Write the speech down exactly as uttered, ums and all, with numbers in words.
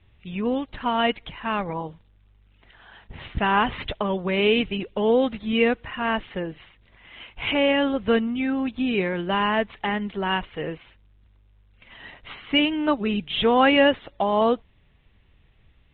Yuletide Carol. Fast away the old year passes. Hail the new year, lads and lasses. Sing we joyous all